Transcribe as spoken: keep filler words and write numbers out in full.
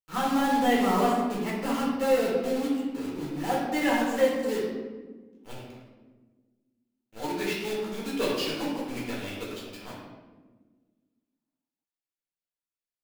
半万台も合わせてひゃくはちかいは高知となってるはずです。まるで人をクーデターの主犯格みたいな言い方したじゃん。